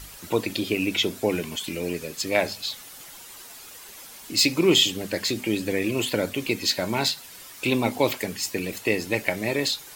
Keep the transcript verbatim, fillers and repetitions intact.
οπότε και είχε λήξει ο πόλεμος στη λωρίδα της Γάζας. Οι συγκρούσεις μεταξύ του Ισραηλινού στρατού και της Χαμάς κλιμακώθηκαν τις τελευταίες δέκα μέρες